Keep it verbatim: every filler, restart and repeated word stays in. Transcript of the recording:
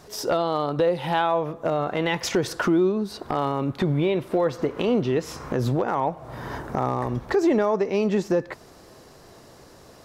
Uh, they have uh, an extra screws um, to reinforce the hinges as well, because um, you know the hinges that